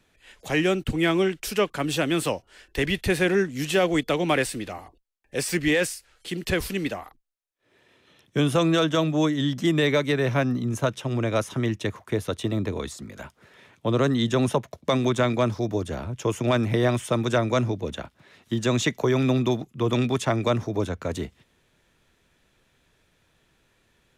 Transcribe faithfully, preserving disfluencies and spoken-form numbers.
관련 동향을 추적 감시하면서 대비 태세를 유지하고 있다고 말했습니다. 에스비에스 김태훈입니다. 윤석열 정부 일기 내각에 대한 인사청문회가 삼 일째 국회에서 진행되고 있습니다. 오늘은 이종섭 국방부 장관 후보자, 조승환 해양수산부 장관 후보자, 이정식 고용노동부 장관 후보자까지